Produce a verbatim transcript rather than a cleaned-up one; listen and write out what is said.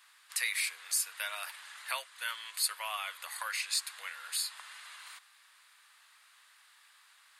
adaptations that uh, help them survive the harshest winters.